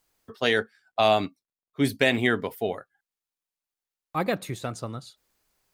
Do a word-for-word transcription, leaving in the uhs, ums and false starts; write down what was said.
player um, who's been here before. I got two cents on this.